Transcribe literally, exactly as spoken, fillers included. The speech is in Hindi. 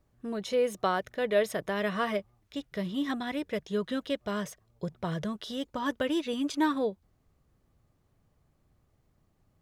मुझे इस बात का डर सता रहा है कि कहीं हमारे प्रतियोगियों के पास उत्पादों की एक बहुत बड़ी रेंज न हो।